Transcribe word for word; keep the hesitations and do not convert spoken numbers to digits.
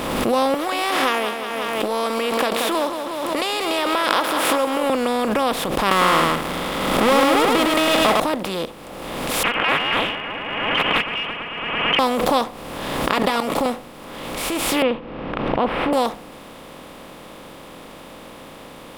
wɔn ho yɛ hare wɔ mmirikatuo ne nneɛma afoforo mu no dɔɔso paa. Wɔn mu bi ne ɔkɔdeɛ, ɔnkɔ, adanko, sisire, ɔfoɔ,